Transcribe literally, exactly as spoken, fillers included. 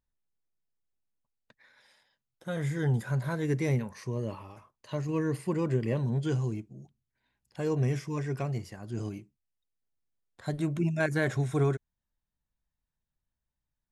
但是你看他这个电影说的哈，他说是复仇者联盟最后一部，他又没说是钢铁侠最后一部，他就不应该再出复仇者。